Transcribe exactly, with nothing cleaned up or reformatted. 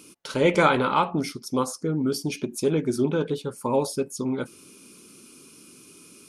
Träger einer Atemschutzmaske müssen spezielle gesundheitliche Voraussetzungen erfüllen.